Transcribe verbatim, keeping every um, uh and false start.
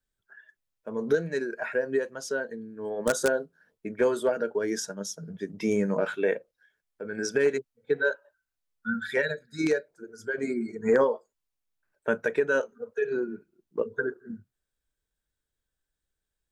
فمن ضمن الأحلام ديت مثلا إنه مثلا يتجوز واحدة كويسة مثلا في الدين وأخلاق. فبالنسبة لي كده الخيانة ديت بالنسبة لي انهيار. فأنت كده ضربت لي ضربت لي